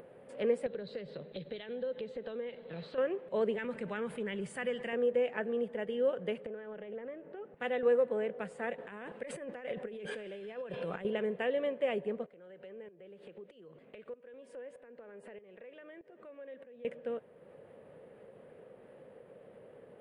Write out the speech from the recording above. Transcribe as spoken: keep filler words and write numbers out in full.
en ese proceso, esperando que se tome razón o digamos que podamos finalizar el trámite administrativo de este nuevo reglamento para luego poder pasar a presentar el proyecto de ley de aborto. Ahí lamentablemente hay tiempos que no dependen del Ejecutivo. El compromiso es tanto avanzar en el reglamento como en el proyecto.